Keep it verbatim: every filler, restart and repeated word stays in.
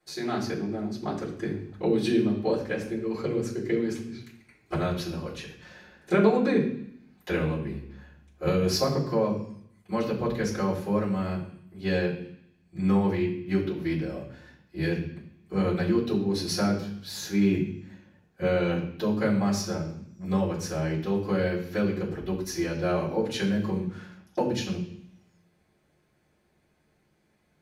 Si nas jednog dana smatrati O G-ima podcastinga u Hrvatskoj, kaj misliš? Pa nadam se da hoće. Trebalo bi? Trebalo bi. E, svakako, možda podcast kao forma je novi YouTube video, jer e, na YouTubeu se sad svi, e, toliko je masa novaca i toliko je velika produkcija da uopće nekom običnom